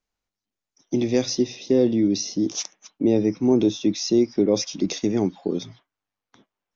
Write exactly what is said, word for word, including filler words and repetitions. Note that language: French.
Il versifia lui aussi, mais avec moins de succès que lorsqu'il écrivait en prose.